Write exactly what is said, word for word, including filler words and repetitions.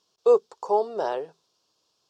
uppkommer